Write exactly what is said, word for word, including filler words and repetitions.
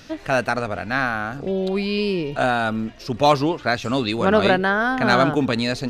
cada tarda a berenar. Ui. Um, suposo, clar, això no ho diuen, bueno, oi? Berenar... Que anava en companyia de,